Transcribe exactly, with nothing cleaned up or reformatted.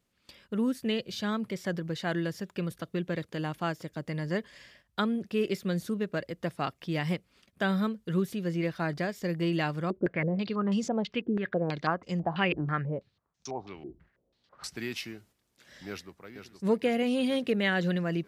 रूस ने शाम के सदर बशार अल असद के मुस्तकबिल पर इख्तलाफात से क़त्ए नज़र अमन के इस मंसूबे पर इत्तफ़ाक़ किया है। ताहम रूसी वज़ीर ख़ारजा सरगेई लावरोव का कहना है कि वो नहीं समझते कि ये करारदाद इंतहाई अहम है। वो कह रहे हैं कि मैं आज होने वाली